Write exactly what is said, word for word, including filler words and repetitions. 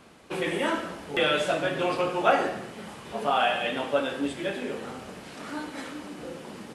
Féminin, et, euh, ça peut être dangereux pour elles. Enfin, elles n'ont pas notre musculature.